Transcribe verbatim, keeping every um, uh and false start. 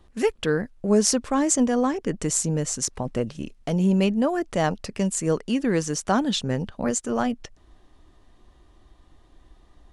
Victor was surprised and delighted to see Missus Pontellier, and he made no attempt to conceal either his astonishment or his delight.